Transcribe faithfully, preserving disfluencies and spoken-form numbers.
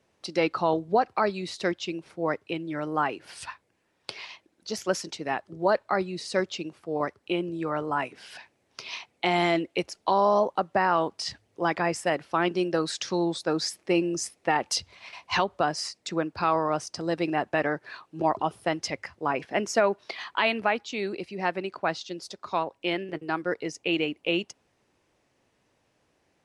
today called What Are You Searching For in Your Life? Just listen to that. What are you searching for in your life? And it's all about, like I said, finding those tools, those things that help us to empower us to living that better, more authentic life. And so I invite you, if you have any questions, to call in. The number is eight eight eight,